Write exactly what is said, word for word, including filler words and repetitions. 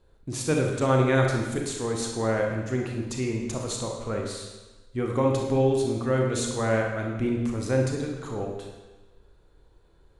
Instead of dining out in Fitzroy Square and drinking tea in Tavistock Place, you have gone to balls in Grosvenor Square and been presented at court.